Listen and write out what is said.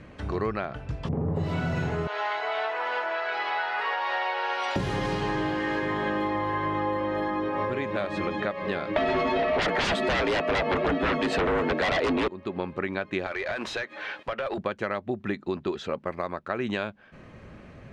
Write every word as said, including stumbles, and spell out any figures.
Corona. Berita selengkapnya. Warga Australia telah berkumpul di seluruh negara ini untuk memperingati Hari Anzac pada upacara publik untuk pertama kalinya